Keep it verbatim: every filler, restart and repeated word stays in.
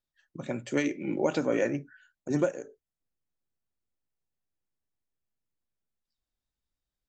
ما كان تري وات ايفر يعني. بعدين بقى